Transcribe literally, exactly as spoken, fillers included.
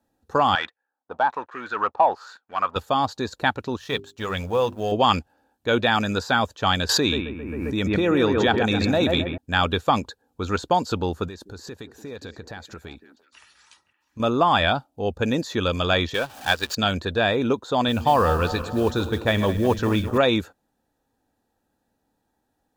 Pride, the battlecruiser Repulse, one of the fastest capital ships during World War One, go down in the South China Sea. The Imperial Japanese Navy, now defunct, was responsible for this Pacific theater catastrophe. Malaya, or Peninsular Malaysia, as it's known today, looks on in horror as its waters became a watery grave